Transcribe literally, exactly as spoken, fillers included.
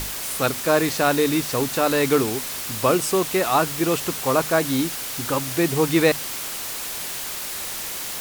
ಸರ್ಕಾರಿ ಶಾಲೆಲಿ ಶೌಚಾಲಯಗಳು ಬಳ್ಸೋಕೆ ಆಗ್ದಿರೋಷ್ಟು ಕೊಳಕಾಗಿ ಗಬ್ಬೆದ್ದ್ ಹೋಗಿವೆ.